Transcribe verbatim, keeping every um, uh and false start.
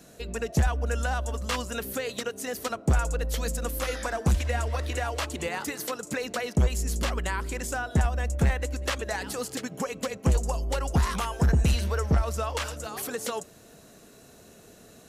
With a job, when the love, I was losing the faith. You know, tens from the pot with a twist in the face. But I work it out, work it out, work it out. Tens from the place by his grace, he's pouring out. Hear this all loud and glad they could damn it out. Chose to be great, great, great, what, what a wow. Mom on her knees with a rousal. Feeling so